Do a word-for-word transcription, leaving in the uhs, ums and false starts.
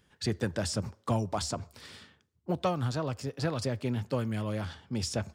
sitten tässä kaupassa. Mutta onhan sellaisiakin toimialoja, missä